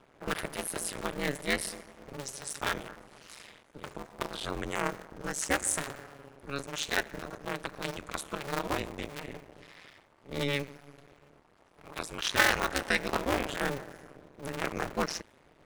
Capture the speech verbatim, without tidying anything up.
находиться сегодня здесь вместе с вами. И Бог положил меня на сердце размышлять над одной такой непростой главой в Библии. И размышляя над этой главой уже, наверное, больше